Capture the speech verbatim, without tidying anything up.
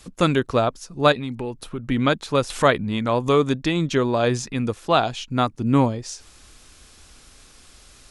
thunderclaps, lightning bolts would be much less frightening, although the danger lies in the flash, not the noise.